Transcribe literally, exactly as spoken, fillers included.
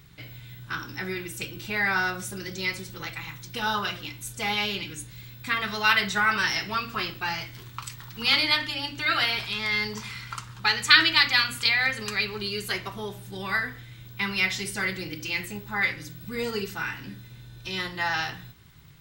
Um, everybody was taken care of. Some of the dancers were like, I have to go, I can't stay, and it was kind of a lot of drama at one point, but we ended up getting through it, and by the time we got downstairs and we were able to use like the whole floor, and we actually started doing the dancing part, it was really fun. And uh,